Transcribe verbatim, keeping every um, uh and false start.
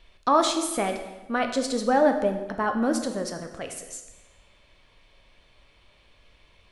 All she said might just as well have been about most of those other places.